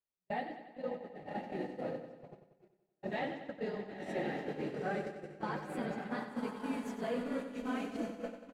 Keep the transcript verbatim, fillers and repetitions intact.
That is the bill that is voted. And that is the bill the Senator tried. But Senator Hudson accused Labor of trying to